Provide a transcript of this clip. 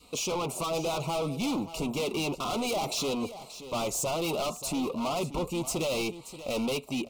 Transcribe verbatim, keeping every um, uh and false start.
the show and find out how you can get in on the action by signing up to MyBookie today and make the